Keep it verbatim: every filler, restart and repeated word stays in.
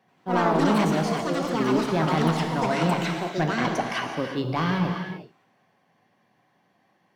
เราไม่ทำเนื้อสัตว์หรือเพียงทานเนื้อสัตว์น้อยเนี่ยมันอาจจะขาดโปรตีนได้